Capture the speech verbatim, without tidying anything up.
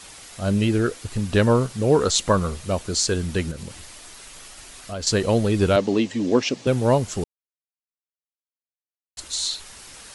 I am neither a condemner nor a spurner, Malchus said indignantly. I say only that I believe you worship them wrongfully.